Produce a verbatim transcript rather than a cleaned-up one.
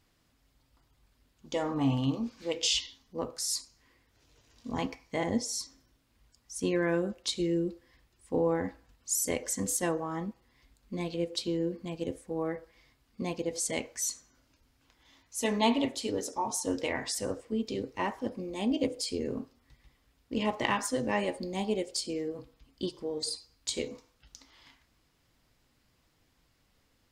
domain, which looks like this, zero, two, four, six, and so on, negative two, negative four, negative six. So negative two is also there. So if we do f of negative two, we have the absolute value of negative two equals two.